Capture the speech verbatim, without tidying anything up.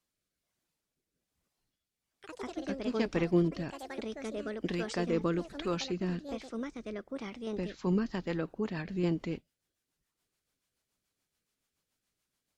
Aquella pregunta, rica de voluptuosidad, rica de voluptuosidad perfumada de locura ardiente, perfumada de locura ardiente,